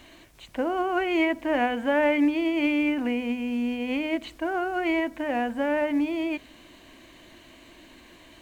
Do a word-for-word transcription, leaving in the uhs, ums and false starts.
Что это за милый, что это за милый?